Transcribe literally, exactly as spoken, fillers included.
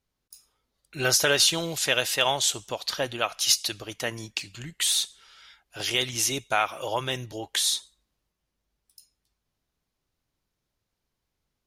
L'installation fait référence au portrait de l'artiste britannique Glucks, réalisé par Romaine Brooks.